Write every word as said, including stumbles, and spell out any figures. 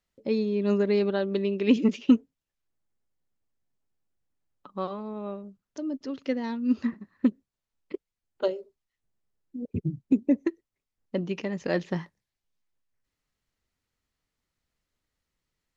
اي نظرية بال- بالانجليزي؟ اه طب ما تقول كده يا عم. طيب. اديك انا سؤال سهل.